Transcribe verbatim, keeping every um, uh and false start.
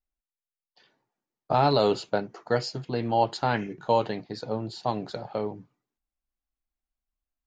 Barlow spent progressively more time recording his own songs at home.